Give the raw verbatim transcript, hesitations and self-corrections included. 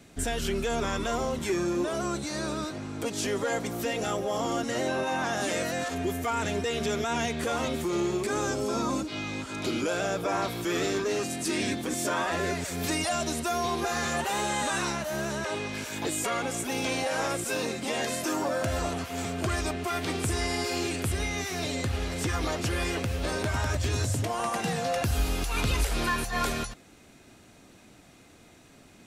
Attention, girl, I know you, know you, but you're everything I want in life. Yeah. We're fighting danger like kung fu. Kung fu. The love I feel is deep inside. The others don't matter. It's honestly us against the world. We're the perfect team. You're my dream, and I just want it. Can't get to myself.